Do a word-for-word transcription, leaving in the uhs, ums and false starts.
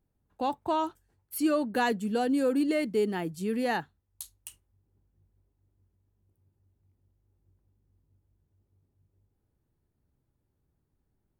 kọ́kọ́ tí ó ga jùlọ ní orílẹ̀-èdè Nàìjíríà.